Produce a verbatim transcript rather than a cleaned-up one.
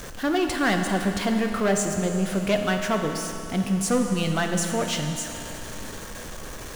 How many times have her tender caresses made me forget my troubles, and consoled me in my misfortunes?